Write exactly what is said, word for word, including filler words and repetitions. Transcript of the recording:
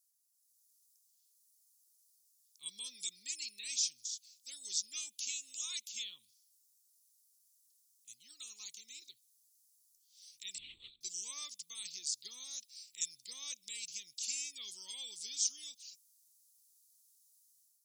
Among the many nations, there was no king like him. And you're not like him either. And he was beloved by his God, and God made him king over all of Israel.